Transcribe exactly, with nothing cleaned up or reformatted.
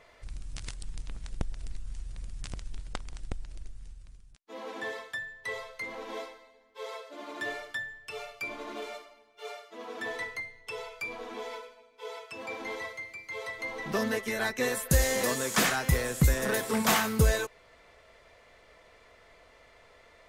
Donde quiera que estés, donde quiera que estés, retumbando el